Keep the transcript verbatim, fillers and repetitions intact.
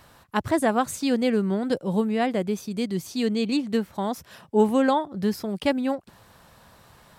Après avoir sillonné le monde, Romuald a décidé de sillonner l'Île-de-France au volant de son camion.